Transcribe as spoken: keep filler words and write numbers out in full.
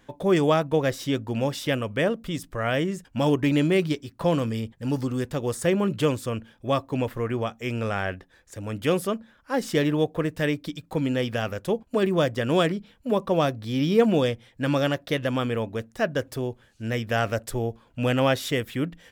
Koyo wa ngoga cia ngumo cia Nobel Peace Prize maundu-ini megie economy ni muthuri wetagwo Simon Johnson wa kuma bũrũri wa England. Simon Johnson aciarirwo kuri tariki ikumi na ithathatu mweri wa Januari mwaka wa ngiri ĩmwe na magana kenda ma mĩrongo ĩtandatũ na ithathatu mwena wa Sheffield